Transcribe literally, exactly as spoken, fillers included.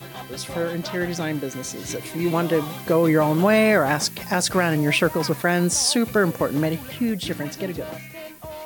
for interior design businesses. If you want to go your own way or ask ask around in your circles of friends, super important. Made a huge difference. Get a good one.